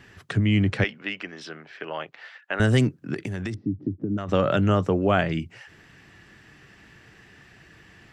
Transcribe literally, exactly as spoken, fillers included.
communicate veganism, if you like. And I think that, you know, this is just another another way